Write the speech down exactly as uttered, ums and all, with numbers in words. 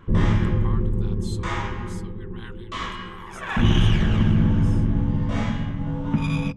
We are part of that soul, so we rarely recognize it.